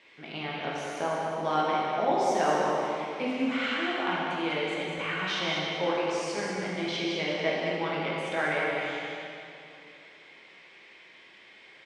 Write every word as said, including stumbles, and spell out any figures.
and of self love. And also, if you have ideas and passion for a certain initiative that you want to get started,